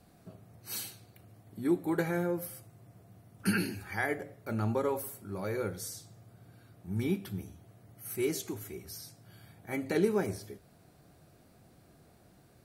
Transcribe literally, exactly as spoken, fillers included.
You could have had a number of lawyers meet me face to face and televised it.